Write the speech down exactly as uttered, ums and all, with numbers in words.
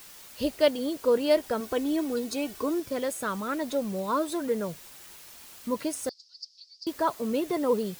हिक ॾींहुं कोरियर कंपनीअ मुंहिंजे गुम थियल सामान जो मुआवज़ो ॾिनो। मूंखे सचुपचु इन जी का उमेद न हुई।